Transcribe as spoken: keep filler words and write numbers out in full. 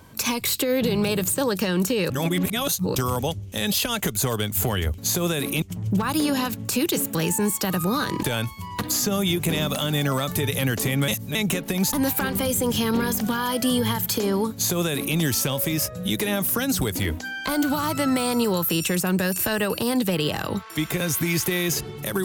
Textured and made of silicone, too. Don't be durable and shock absorbent for you, so that in Why do you have two displays instead of one? Done. So you can have uninterrupted entertainment and get things. And the front-facing cameras, why do you have two? So that in your selfies, you can have friends with you. And why the manual features on both photo and video? Because these days, everyone